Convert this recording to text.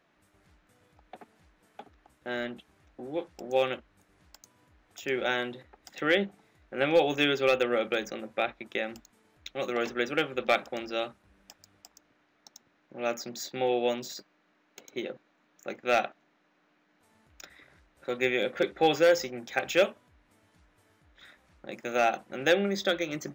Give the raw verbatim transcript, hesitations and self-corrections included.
and one, two, and three. And then what we'll do is we'll add the rotor blades on the back again. Not the rotor blades, whatever the back ones are. We'll add some small ones here, like that. So I'll give you a quick pause there so you can catch up. Like that. And then when you start getting into